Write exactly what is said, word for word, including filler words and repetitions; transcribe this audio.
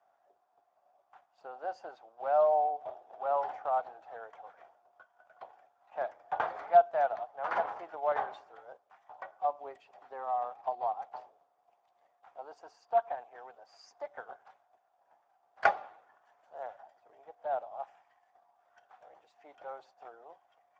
So this is well, well-trodden territory. Okay, we got that off. Now we got to feed the wires through it, of which there are a lot. Now this is stuck on here with a sticker. There, so we can get that off. And we just feed those through.